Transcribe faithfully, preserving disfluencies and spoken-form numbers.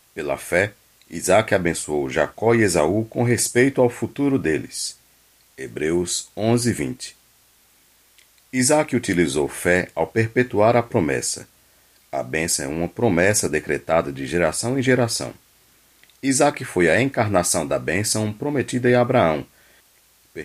Pela fé, Isaque abençoou Jacó e Esaú com respeito ao futuro deles. Hebreus onze, vinte. Isaque utilizou fé ao perpetuar a promessa. A bênção é uma promessa decretada de geração em geração. Isaque foi a encarnação da bênção prometida a Abraão,